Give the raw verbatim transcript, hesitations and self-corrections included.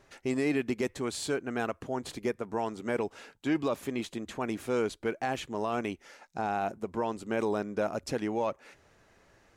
he needed to get to a certain amount of points to get the bronze medal. Dubler finished in twenty-first, but Ash Maloney, uh, the bronze medal. And uh, I tell you what,